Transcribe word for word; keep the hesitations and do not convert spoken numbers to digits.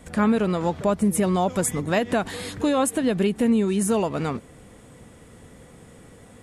Cameronovog potencijalno opasnog veta koji ostavlja Britaniju izolovanom